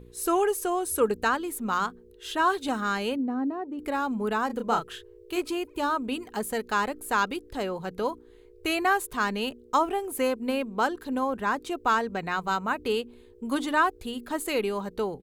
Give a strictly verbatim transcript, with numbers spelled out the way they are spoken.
સોળસો સુડતાલીસમાં શાહજહાંએ નાના દીકરા મુરાદ બક્ષ, કે જે ત્યાં બિનઅસરકારક સાબિત થયો હતો, તેના સ્થાને ઔરંગઝેબને બલ્ખનો રાજ્યપાલ બનાવવા માટે ગુજરાતથી ખસેડ્યો હતો.